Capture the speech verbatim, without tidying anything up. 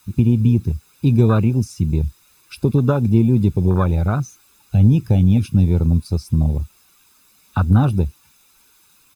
перебиты, и говорил себе, что туда, где люди побывали раз, они, конечно, вернутся снова. Однажды